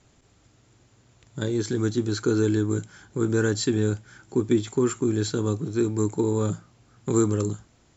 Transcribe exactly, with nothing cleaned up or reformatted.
А если бы тебе сказали бы выбирать себе купить кошку или собаку ты бы кого выбрала